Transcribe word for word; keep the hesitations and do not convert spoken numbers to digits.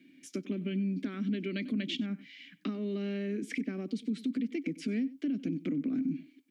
takhle vlní táhne do nekonečna, ale schytává to spoustu kritiky. Co je teda ten problém?